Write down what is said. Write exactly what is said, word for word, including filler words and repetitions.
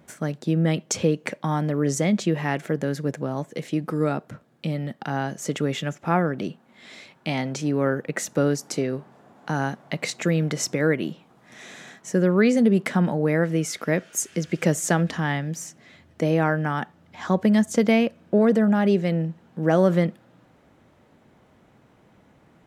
Like you might take on the resent you had for those with wealth if you grew up in a situation of poverty and you were exposed to uh, extreme disparity. So the reason to become aware of these scripts is because sometimes they are not helping us today, or they're not even relevant